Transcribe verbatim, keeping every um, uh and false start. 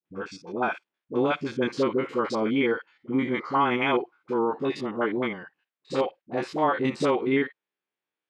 versus the left. The left has been so good for us all year, and we've been crying out for a replacement right winger. So as far and so you're